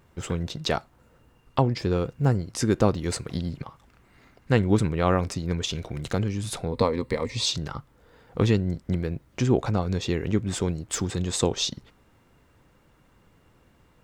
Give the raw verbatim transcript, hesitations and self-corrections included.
就说你请假啊，我就觉得那你这个到底有什么意义嘛？那你为什么要让自己那么辛苦？你干脆就是从头到尾都不要去信啊！而且你你们就是我看到的那些人，又不是说你出生就受洗，